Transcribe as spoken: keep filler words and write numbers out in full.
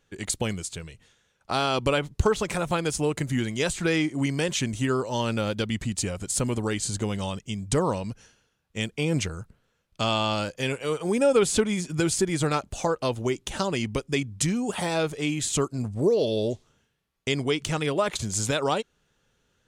explain this to me. Uh, but I personally kind of find this a little confusing. Yesterday, we mentioned here on uh, W P T F that some of the races going on in Durham and Anger. Uh, and, and we know those cities, those cities are not part of Wake County, but they do have a certain role in Wake County elections. Is that right?